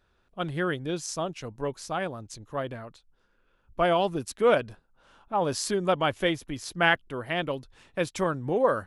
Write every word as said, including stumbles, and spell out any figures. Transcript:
On hearing this, Sancho broke silence and cried out, "By all that's good, I'll as soon let my face be smacked or handled as turn Moor."